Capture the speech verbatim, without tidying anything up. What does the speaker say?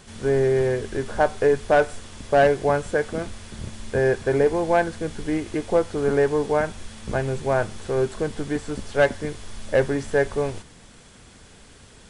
the it have it passed by one second, the, the label one is going to be equal to the label one minus one, so it's going to be subtracting every second